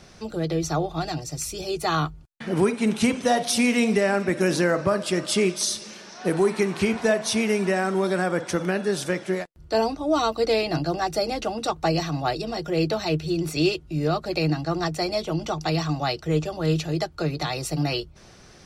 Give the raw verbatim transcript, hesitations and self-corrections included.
咁佢嘅對手可能實施欺詐。If we can keep that cheating down, because they're a bunch of cheats. If we can keep that cheating down, we're going to have a tremendous victory. 特朗普話佢哋能夠壓制呢一種作弊嘅行為，因為佢哋都係騙子。如果佢哋能夠壓制呢一種作弊嘅行為，佢哋將會取得巨大嘅勝利。